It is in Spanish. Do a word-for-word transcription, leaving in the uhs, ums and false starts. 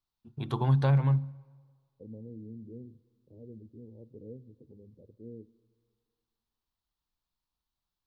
¿Y tú cómo estás, hermano? Hermano, bien, bien. Ah, bendito me por eso, para comentarte